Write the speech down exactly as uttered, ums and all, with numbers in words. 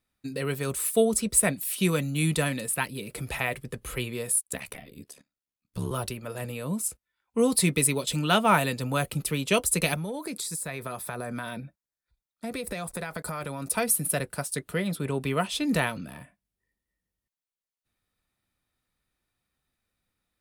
they revealed forty percent fewer new donors that year compared with the previous decade. Bloody millennials. We're all too busy watching Love Island and working three jobs to get a mortgage to save our fellow man. Maybe if they offered avocado on toast instead of custard creams, we'd all be rushing down there.